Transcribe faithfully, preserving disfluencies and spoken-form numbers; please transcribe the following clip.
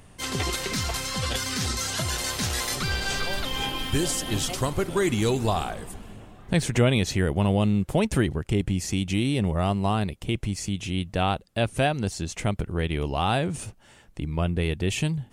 This is Trumpet Radio Live. Thanks for joining us here at one oh one point three. We're K P C G, and we're online at k p c g dot f m. This is Trumpet Radio Live, the Monday edition.